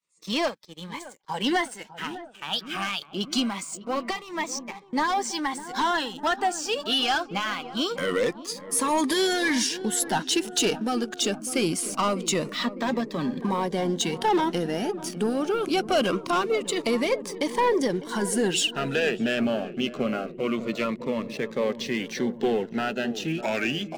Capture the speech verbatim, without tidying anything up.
木を切ります。掘ります。はい。はい。はい。行きます。わかりました。直します。はい。私いいよ。Nani? Evet. Saldır. Usta. Çiftçi. Balıkçı. Seyis. Avcı. Hatta baton. Madenci. Tamam. Evet. Doğru. Yaparım. Tamirci. Evet. Efendim. Hazır. Hamle. Memar. Mikonam. Oluf jam kon. Şekarçı. Çubur. Madenci. Ari.